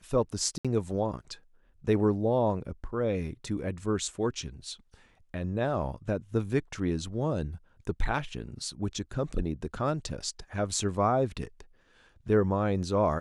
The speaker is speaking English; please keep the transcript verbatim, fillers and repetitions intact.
felt the sting of want. They were long a prey to adverse fortunes. And now that the victory is won, the passions which accompanied the contest have survived it. Their minds are,